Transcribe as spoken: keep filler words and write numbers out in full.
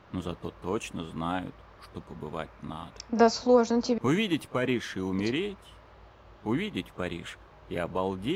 но зато точно знают, что побывать надо. Да сложно тебе. Увидеть Париж и умереть, увидеть Париж и обалдеть.